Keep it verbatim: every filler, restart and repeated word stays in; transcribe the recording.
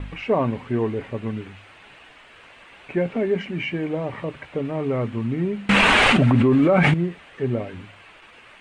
עכשיו אנוכי הולך, אדוני. כי עתה יש לי שאלה אחת קטנה לאדוני, וגדולה היא אליי.